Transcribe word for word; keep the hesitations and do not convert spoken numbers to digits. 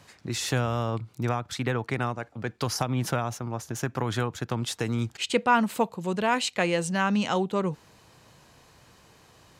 když divák přijde do kina, tak aby to samé, co já jsem vlastně si prožil při tom čtení. Štěpán Fok Vodrážka je známý autor